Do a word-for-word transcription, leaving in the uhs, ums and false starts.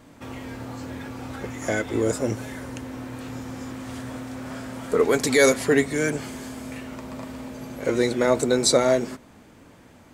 Pretty happy with them. But it went together pretty good. Everything's mounted inside.